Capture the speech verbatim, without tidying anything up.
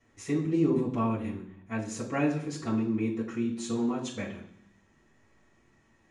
simply overpowered him, as the surprise of his coming made the treat so much better.